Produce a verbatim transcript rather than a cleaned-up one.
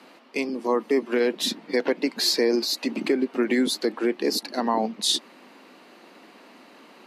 In vertebrates, hepatic cells typically produce the greatest amounts.